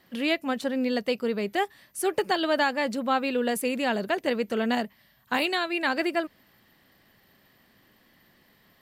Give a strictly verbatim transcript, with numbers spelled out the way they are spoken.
ரியக் மச்சரின் இல்லத்தை குறிவைத்து சுட்டுத் தள்ளுவதாக ஜுபாவில் உள்ள செய்தியாளர்கள் தெரிவித்துள்ளனர். ஐநாவின் அகதிகள்